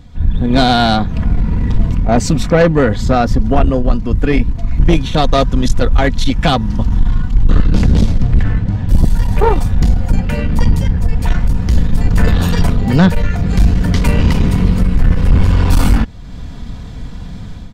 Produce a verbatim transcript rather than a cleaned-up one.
nga uh, subscriber sa Cebuano one two three. Big shout out to Mister Archie Cab. Na